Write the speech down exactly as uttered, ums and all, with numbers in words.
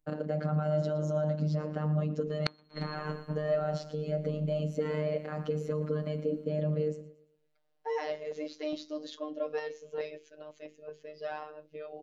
da camada de ozônio que já tá muito danificada. Eu acho que a tendência é aquecer o planeta inteiro mesmo. É, existem estudos controversos a isso. Não sei se você já viu